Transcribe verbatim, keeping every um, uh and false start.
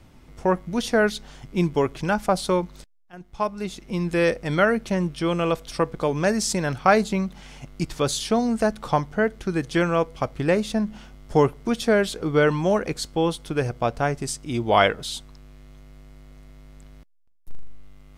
pork butchers in Burkina Faso and published in the American Journal of Tropical Medicine and Hygiene, it was shown that compared to the general population, pork butchers were more exposed to the hepatitis E virus.